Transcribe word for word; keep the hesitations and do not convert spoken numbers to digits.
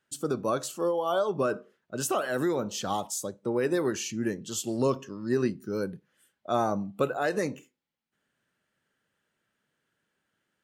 for the Bucks for a while, but I just thought everyone's shots, like the way they were shooting, just looked really good. Um, but I think